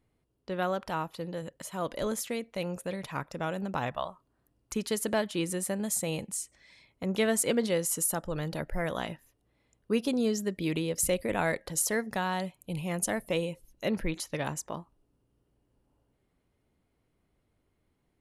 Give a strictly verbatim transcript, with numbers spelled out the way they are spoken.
developed often to help illustrate things that are talked about in the Bible, teach us about Jesus and the saints, and give us images to supplement our prayer life. We can use the beauty of sacred art to serve God, enhance our faith, and preach the gospel.